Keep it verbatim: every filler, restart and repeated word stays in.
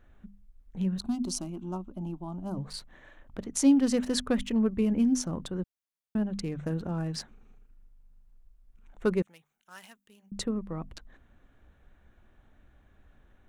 He was going to say love anyone else, but it seemed as if this question would be an insult to the serenity of those eyes. Forgive me, I have been too abrupt.